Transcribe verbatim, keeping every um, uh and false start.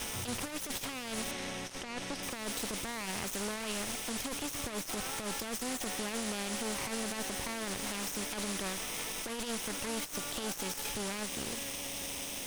In course of time, Scott was called to the bar as a lawyer and took his place with the dozens of young men who hung about the Parliament House in Edinburgh, waiting for briefs of cases to be argued.